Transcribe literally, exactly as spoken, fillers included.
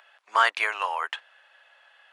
My dear Lord,